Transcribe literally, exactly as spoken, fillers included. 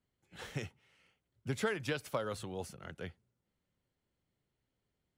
They're trying to justify Russell Wilson, aren't they?